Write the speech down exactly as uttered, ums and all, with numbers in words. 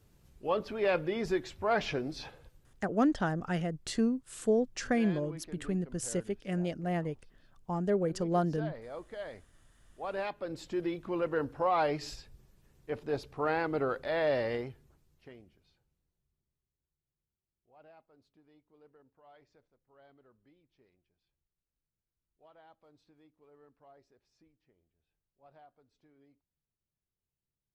Once we have these expressions... At one time, I had two full train loads between the Pacific and the Atlantic on their way to London. Say, okay, what happens to the equilibrium price if this parameter A changes? What happens to the equilibrium price if the parameter B changes? What happens to the equilibrium price if C changes? What happens to the